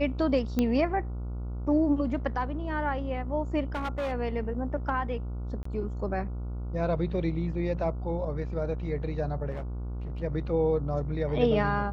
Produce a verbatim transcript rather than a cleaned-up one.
Red तो देखी हुई है बट टू मुझे पता भी नहीं यार आई है वो फिर कहाँ पे अवेलेबल, मतलब कहाँ देख सकती हूँ उसको मैं? यार अभी तो रिलीज हुई है तो आपको ऑब्वियसली बात है थिएटर ही जाना पड़ेगा क्योंकि अभी तो नॉर्मली अवेलेबल नहीं है।